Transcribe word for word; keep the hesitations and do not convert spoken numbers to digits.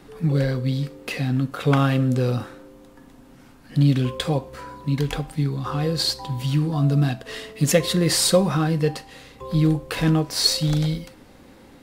where we can climb the needle top, needle top view, highest view on the map. It's actually so high that you cannot see